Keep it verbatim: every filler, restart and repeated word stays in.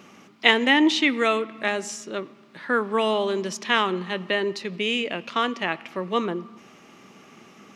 And then she wrote, as uh, her role in this town had been to be a contact for women.